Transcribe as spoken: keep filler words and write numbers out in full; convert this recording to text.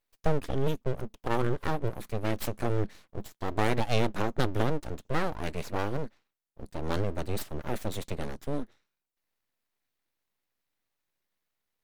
vom Planeten und braunen Augen auf die Welt zu kommen, und da beide Ehepartner blond und blauäugig waren, und der Mann überdies von eifersüchtiger Natur,